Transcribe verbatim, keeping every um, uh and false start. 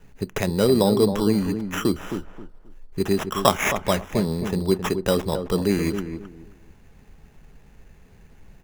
It can no longer breathe truth. It is crushed by things in which it does not believe.